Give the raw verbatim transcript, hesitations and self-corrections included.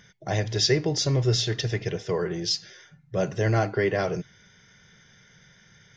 I have disabled some of the certificate authorities, but they're not grayed out in